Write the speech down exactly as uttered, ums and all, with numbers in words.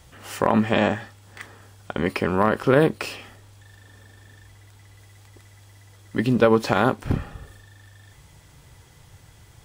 from here, and we can right click, we can double tap,